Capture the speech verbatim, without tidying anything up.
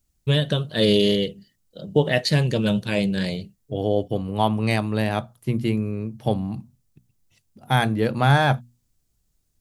แม้กำไอพวกแอคชั่นกำลังภายในโอ้โหผมงอมแงมเลยครับจริงๆผมอ่านเยอะมาก